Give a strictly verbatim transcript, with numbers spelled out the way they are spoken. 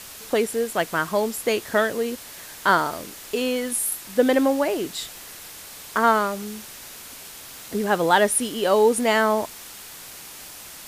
places like my home state currently um, is the minimum wage. Um, you have a lot of C E Os now